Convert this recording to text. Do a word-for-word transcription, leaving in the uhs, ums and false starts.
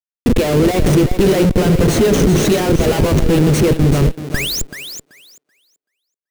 l'èxit i la implantació social de la vostra iniciativa.